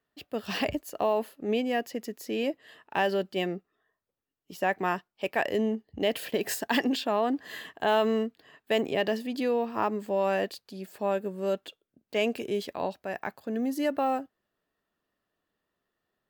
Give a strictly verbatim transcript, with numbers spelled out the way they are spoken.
ich bereits auf MediaCCC, also dem, ich sag mal, HackerInnen Netflix anschauen. Ähm, wenn ihr das Video haben wollt, die Folge wird, denke ich, auch bei Akronymisierbar